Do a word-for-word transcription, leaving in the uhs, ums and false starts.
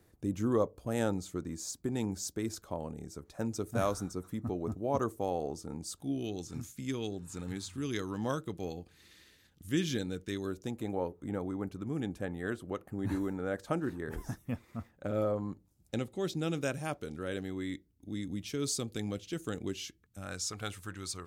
They drew up plans for these spinning space colonies of tens of thousands of people with waterfalls and schools and fields. And I mean, it's really a remarkable vision that they were thinking, well, you know, we went to the moon in ten years. What can we do in the next hundred years? yeah. um, and of course, none of that happened, right? I mean, we we, we chose something much different, which uh, is sometimes referred to as a